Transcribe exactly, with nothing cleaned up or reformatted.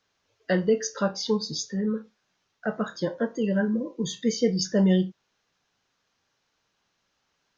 Haldex Traction Systems appartient intégralement au spécialiste américain